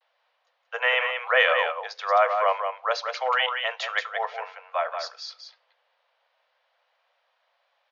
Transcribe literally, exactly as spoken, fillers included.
The name Reo is derived from respiratory enteric orphan viruses.